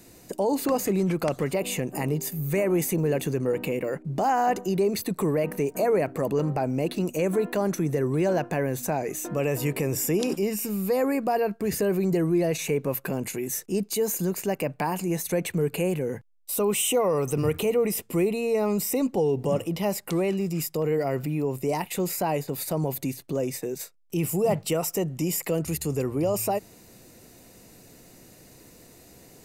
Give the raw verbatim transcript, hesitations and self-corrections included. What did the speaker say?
Also a cylindrical projection, and it's very similar to the Mercator, but it aims to correct the area problem by making every country the real apparent size. But as you can see, it's very bad at preserving the real shape of countries. It just looks like a badly stretched Mercator. So sure, the Mercator is pretty and simple, but it has greatly distorted our view of the actual size of some of these places. If we adjusted these countries to the real size,